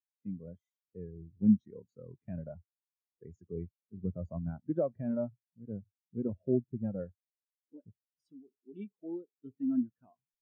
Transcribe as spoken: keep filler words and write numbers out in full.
English is windshield. So Canada basically is with us on that. Good job, Canada. Way to way to hold together. What, so what do you call it? The thing on your car?